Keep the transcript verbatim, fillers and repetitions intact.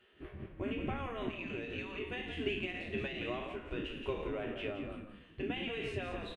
When you power on the U I D, you eventually get to the menu after a bunch of copyright junk. The menu itself is